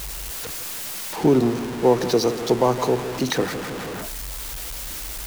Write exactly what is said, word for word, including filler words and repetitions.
Hulme worked as a tobacco picker.